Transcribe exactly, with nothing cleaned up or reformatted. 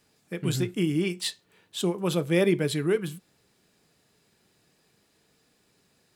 It was mm-hmm. the A eight, so it was a very busy route. It was